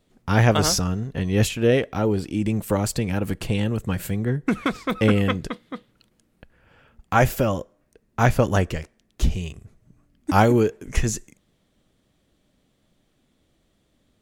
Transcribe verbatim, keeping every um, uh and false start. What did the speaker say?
I have uh-huh. a son, and yesterday I was eating frosting out of a can with my finger, and I felt I felt like a king. I would because